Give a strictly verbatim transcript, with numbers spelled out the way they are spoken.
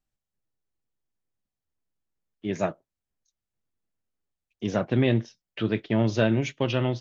Exato, exatamente. Tu daqui a uns anos podes já não